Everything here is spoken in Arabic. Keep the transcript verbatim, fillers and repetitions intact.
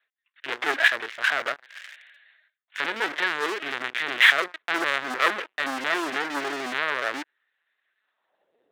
يقول أحد الصحابة: فلما انتهوا إلى مكان الحوض أمرهم عمر أن يولوا نارا